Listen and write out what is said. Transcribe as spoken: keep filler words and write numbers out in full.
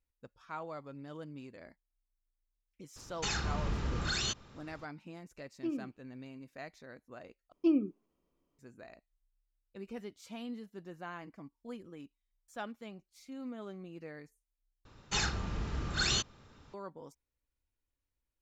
the power of a millimeter is so powerful. Whenever I'm hand sketching mm. something, the manufacturer is like, oh, mm. this is that. And because it changes the design completely. Something two millimeters horrible.